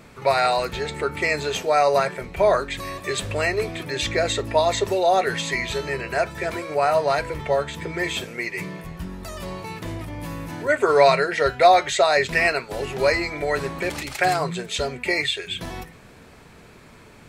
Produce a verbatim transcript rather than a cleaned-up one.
biologist for Kansas Wildlife and Parks, is planning to discuss a possible otter season in an upcoming Wildlife and Parks Commission meeting. River otters are dog-sized animals weighing more than fifty pounds in some cases.